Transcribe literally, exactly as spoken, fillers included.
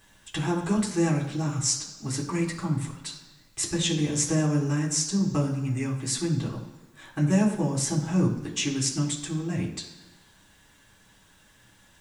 To have got there at last was a great comfort, especially as there were lights still burning in the office window, and therefore some hope that she was not too late.